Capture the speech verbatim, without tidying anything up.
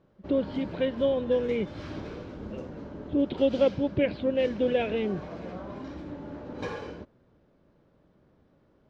Aussi présent dans les autres drapeaux personnels de la reine.